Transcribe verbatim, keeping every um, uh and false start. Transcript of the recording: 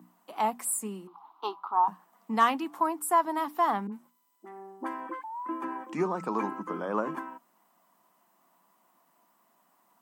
X C Acra ninety point seven F M. Do you like a little ukulele?